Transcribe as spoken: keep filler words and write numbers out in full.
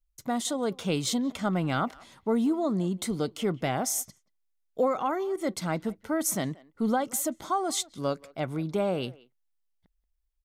Special occasion coming up where you will need to look your best? Or are you the type of person who likes a polished look every day?